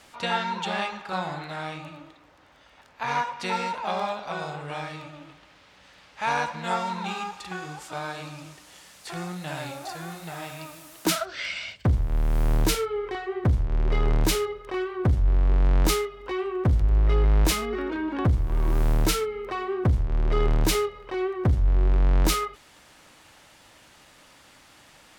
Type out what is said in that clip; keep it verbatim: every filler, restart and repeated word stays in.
and drank all night, acted all alright, had no need to fight tonight, tonight.